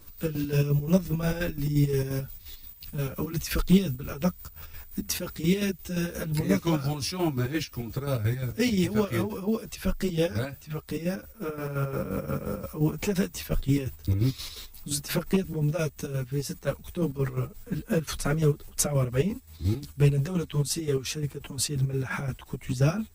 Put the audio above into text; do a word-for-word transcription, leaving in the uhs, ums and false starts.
المنظمة أو الاتفاقيات بالأدق اتفاقيات المنظمة. هي كونفونسيون ماهيش كونترا، هي اي هو هو, هو اتفاقية اه؟ اتفاقية أو ثلاثة اتفاقيات. زوج اتفاقيات ممضات في ستة أكتوبر ألف وتسعمائة وتسعة وأربعين بين الدولة التونسية والشركة التونسية للملاحات كوتوزال